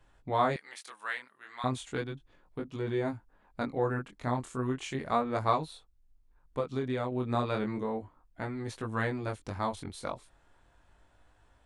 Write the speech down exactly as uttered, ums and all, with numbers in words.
Why Mister Vrain remonstrated with Lydia and ordered Count Ferrucci out of the house, but Lydia would not let him go, and Mister Vrain left the house himself.